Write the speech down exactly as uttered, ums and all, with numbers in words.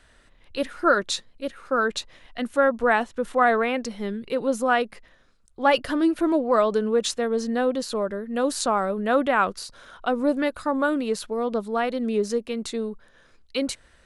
It hurt, it hurt, and for a breath before I ran to him, it was like, like coming from a world in which there was no disorder, no sorrow, no doubts, a rhythmic, harmonious world of light and music into, into...